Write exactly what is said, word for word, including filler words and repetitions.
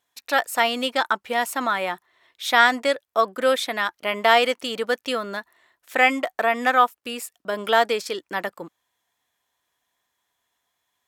അന്താരാഷ്ട്ര സൈനിക അഭ്യാസമായ Shantir Ogroshena രണ്ടായിരത്തിഇരുപത്തിഒന്ന് front runner of peace ബംഗ്ലാദേശിൽ നടക്കും.